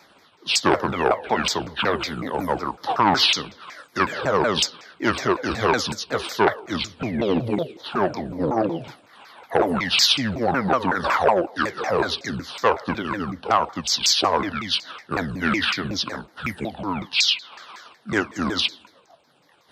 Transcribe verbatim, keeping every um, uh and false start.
step into that place of judging another person. It has, it, ha, it has its effect as global to the world. How we see one another and how it has infected and impacted societies and nations and people groups. It is